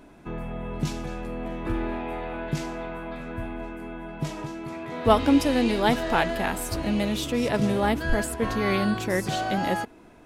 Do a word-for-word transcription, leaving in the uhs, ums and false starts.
Welcome to the New Life Podcast, a ministry of New Life Presbyterian Church in Ithaca.